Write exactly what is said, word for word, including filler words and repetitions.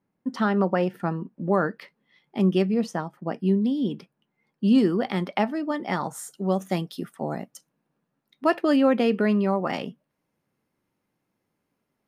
Time away from work and give yourself what you need. You and everyone else will thank you for it. What will your day bring your way?